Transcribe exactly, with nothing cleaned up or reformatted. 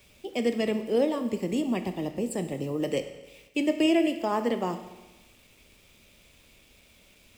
எதிர்வரும் ஏழாம் திகதி மட்டக்களப்பை சென்றடைய உள்ளது. இந்த பேரணிக்கு ஆதரவாக